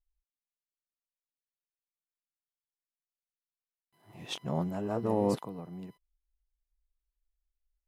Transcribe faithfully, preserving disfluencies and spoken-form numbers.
يشنون al lado dormir.